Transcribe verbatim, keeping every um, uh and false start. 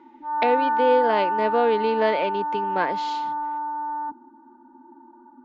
everyday like never really learn anything much